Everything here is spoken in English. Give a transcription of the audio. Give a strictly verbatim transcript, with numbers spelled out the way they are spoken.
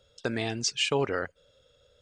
the man's shoulder.